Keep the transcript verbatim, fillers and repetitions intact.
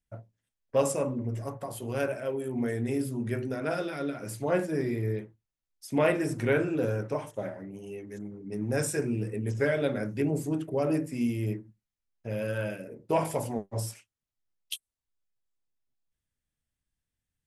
بصل متقطع صغير قوي ومايونيز وجبنه. لا لا لا، سمايلي سمايلز جريل آه، تحفه يعني، من من الناس ال- اللي فعلا قدموا فود كواليتي آه، تحفه في مصر.